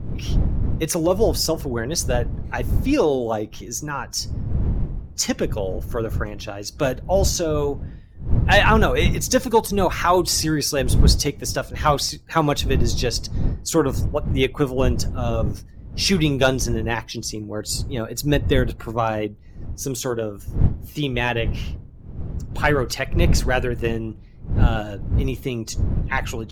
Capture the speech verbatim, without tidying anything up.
it's a level of self-awareness that I feel like is not typical for the franchise, but also I, I don't know. It, it's difficult to know how seriously I'm supposed to take this stuff and how how much of it is just sort of what the equivalent of shooting guns in an action scene, where it's you know it's meant there to provide some sort of thematic pyrotechnics rather than uh, anything to actually